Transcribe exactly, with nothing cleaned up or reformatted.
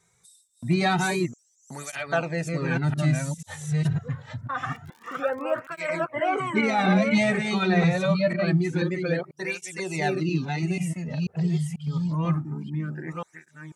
días hay, muy buenas tardes, muy buenas noches. Día miércoles, día miércoles, miércoles, trece de abril. Ay, qué horror, Dios mío, trece.